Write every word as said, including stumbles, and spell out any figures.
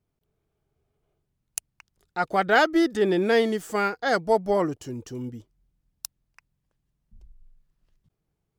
Akwadaa bi de ne nan nifa ɛrebɔ bɔɔlo tuntum bi.